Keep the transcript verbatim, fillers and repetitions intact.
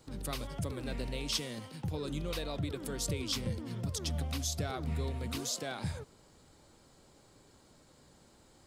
From from another nation. Polo, you know that I'll be the first Asian. What's a chica booster? We go me gusta.